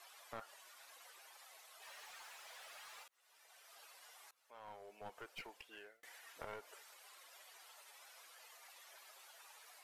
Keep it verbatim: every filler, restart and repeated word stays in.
Olma pek çok iyi. Evet.